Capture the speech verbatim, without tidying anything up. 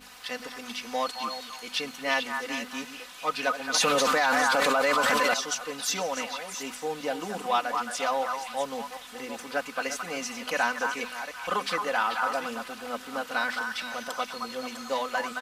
centoquindici morti e centinaia di feriti. Oggi la Commissione europea ha annunciato la revoca della sospensione dei fondi all'UNRWA, l'agenzia ONU per i rifugiati palestinesi, dichiarando che procederà al pagamento di una prima tranche di cinquantaquattro milioni di dollari